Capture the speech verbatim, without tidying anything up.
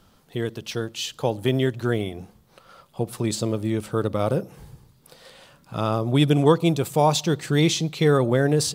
here at the church called Vineyard Green. Hopefully some of you have heard about it. Um, we've been working to foster creation care awareness